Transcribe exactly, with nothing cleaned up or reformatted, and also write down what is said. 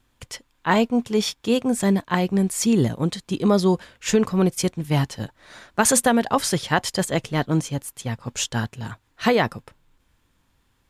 eigentlich gegen seine eigenen Ziele und die immer so schön kommunizierten Werte. Was es damit auf sich hat, das erklärt uns jetzt Jakob Stadler. Hi Jakob.